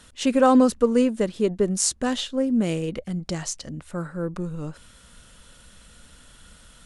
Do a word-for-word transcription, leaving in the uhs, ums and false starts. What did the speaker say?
She could almost believe that he had been specially made and destined for her behoof.